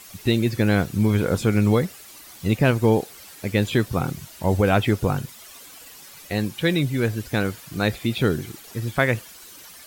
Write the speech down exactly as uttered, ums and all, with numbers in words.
think it's gonna move a certain way, and you kind of go against your plan or without your plan. And TradingView has this kind of nice feature. It's in fact